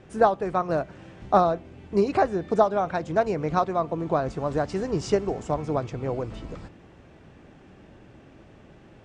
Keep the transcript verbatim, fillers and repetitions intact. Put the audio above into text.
知道对方的，呃，你一开始不知道对方开局，那你也没看到对方工兵过来的情况之下，其实你先裸双是完全没有问题的。